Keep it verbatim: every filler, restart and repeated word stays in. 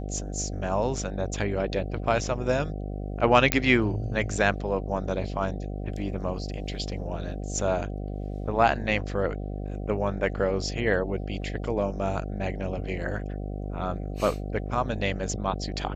tastes and smells, and that's how you identify some of them. I want to give you an example of one that I find to be the most interesting one. It's uh, the Latin name for the one that grows here would be Tricholoma magnivelare, um, but the common name is Matsutake.